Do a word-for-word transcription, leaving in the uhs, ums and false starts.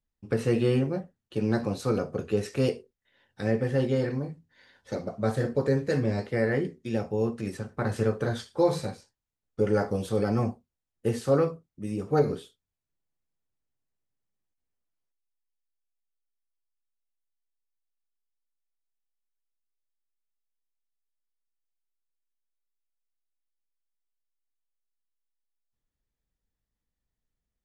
un P C gamer que en una consola, porque es que a mí el P C gamer, o sea, va, va a ser potente, me va a quedar ahí y la puedo utilizar para hacer otras cosas, pero la consola no, es solo videojuegos.